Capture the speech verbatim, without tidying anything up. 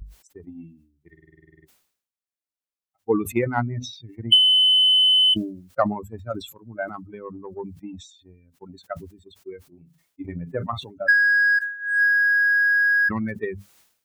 Στερί ακολουθεί έναν έσγρι που καμοθέσει της Φόρμουλα ένα πλέον λόγω της πολλής κατοθήσεις που έχουν. Είναι μετέρμασον κατοθήσεις.